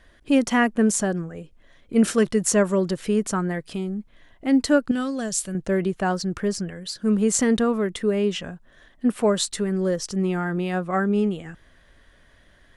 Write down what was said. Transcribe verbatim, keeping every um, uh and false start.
He attacked them suddenly, inflicted several defeats on their king, and took no less than thirty thousand prisoners, whom he sent over to Asia and forced to enlist in the army of Armenia.